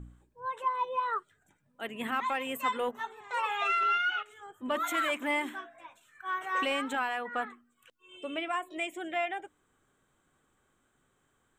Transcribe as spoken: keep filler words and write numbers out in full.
और यहाँ पर ये सब लोग बच्चे देख रहे हैं, प्लेन जा रहा है ऊपर। तो मेरी बात नहीं सुन रहे हो ना तो